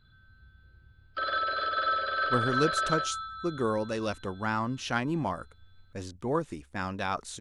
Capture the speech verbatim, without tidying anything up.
Where her lips touched the girl, they left a round, shiny mark, as Dorothy found out soon.